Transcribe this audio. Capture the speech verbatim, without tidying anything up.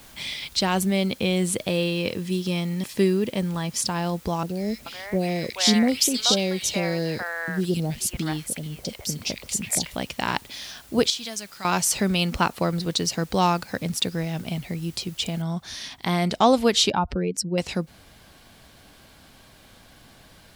Jasmine is a vegan food and lifestyle blogger where she mostly shares her vegan recipes and tips and tricks and stuff like that, which she does across her main platforms, which is her blog, her Instagram, and her YouTube channel, and all of which she operates with her